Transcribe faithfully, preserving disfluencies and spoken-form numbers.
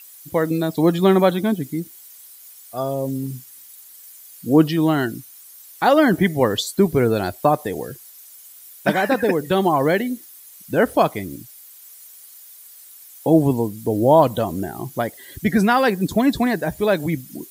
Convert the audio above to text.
Pardon that. So what'd you learn about your country, Keith? Um, what'd you learn? I learned people are stupider than I thought they were. Like, I thought they were dumb already. They're fucking over the, the wall dumb now. Like, because now, like, in twenty twenty, I feel like we